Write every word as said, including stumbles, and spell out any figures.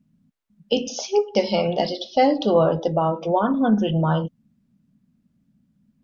It seemed to him that it fell to earth about one hundred miles.